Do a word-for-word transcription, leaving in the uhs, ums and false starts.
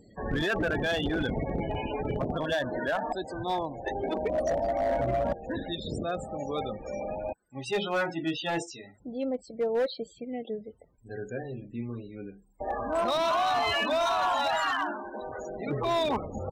Привет, дорогая Юля. Поздравляем тебя с этим новым две тысячи шестнадцатым годом. Мы все желаем тебе счастья. Дима тебя очень сильно любит. Дорогая и любимая Юля.